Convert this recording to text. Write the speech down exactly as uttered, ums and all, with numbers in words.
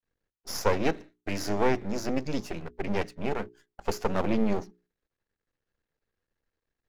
Совет призывает незамедлительно принять меры к восстановлению